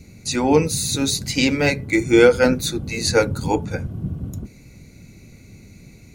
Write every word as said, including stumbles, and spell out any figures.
Navigationssysteme gehören zu dieser Gruppe.